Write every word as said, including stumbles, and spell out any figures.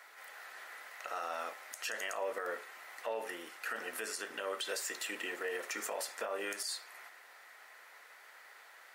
uh, checking all of our all of the currently visited nodes. That's the two D array of true false values.